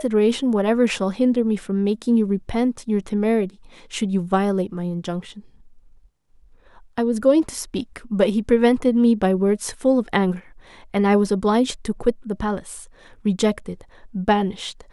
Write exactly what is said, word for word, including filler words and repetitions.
consideration whatever shall hinder me from making you repent your temerity, should you violate my injunction." I was going to speak, but he prevented me by words full of anger, and I was obliged to quit the palace, rejected, banished,